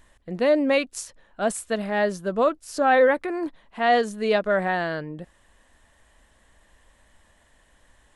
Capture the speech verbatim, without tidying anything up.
And then, mates, us that has the boats, I reckon, has the upper hand."